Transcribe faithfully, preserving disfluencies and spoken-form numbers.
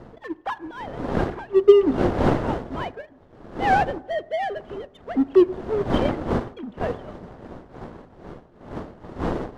and Staten Island are currently being used to house migrants. Their evidence says they are looking at twenty-two kids in total.